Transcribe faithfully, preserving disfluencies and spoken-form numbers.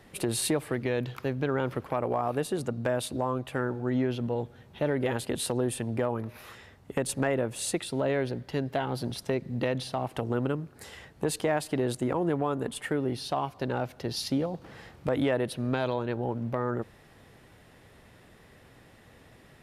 Is Seal for Good. They've been around for quite a while. This is the best long-term reusable header gasket solution going. It's made of six layers of ten thousandths thick dead soft aluminum. This gasket is the only one that's truly soft enough to seal, but yet it's metal and it won't burn.